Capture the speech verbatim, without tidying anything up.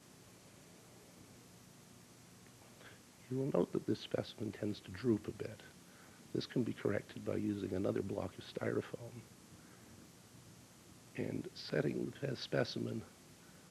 You will note that this specimen tends to droop a bit. This can be corrected by using another block of styrofoam and setting the specimen